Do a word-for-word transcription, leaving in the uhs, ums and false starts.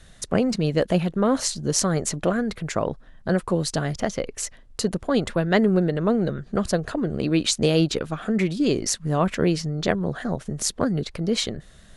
explained to me that they had mastered the science of gland control, and of course dietetics, to the point where men and women among them not uncommonly reached the age of a hundred years with arteries and general health in splendid condition.